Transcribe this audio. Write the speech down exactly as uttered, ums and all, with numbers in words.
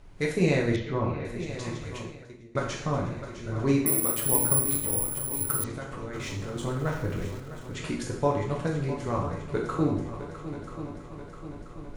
If the air is dry, the temperature is much higher, and we be much more comfortable because evaporation goes on rapidly, which keeps the body not only dry but cool.